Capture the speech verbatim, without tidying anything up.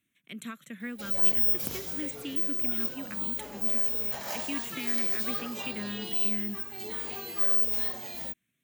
and talk to her lovely assistant, Lucy, who can help you out. I'm just a huge fan of everything she does, and